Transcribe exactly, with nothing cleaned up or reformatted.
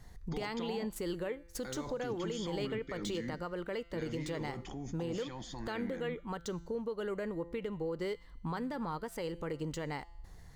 Ganglion செல்கள் சுற்றுப்புற ஒளி நிலைகள் பற்றிய தகவல்களை தருகின்றன, மேலும் தண்டுகள் மற்றும் கூம்புகளுடன் ஒப்பிடும்போது மந்தமாக செயல்படுகின்றன.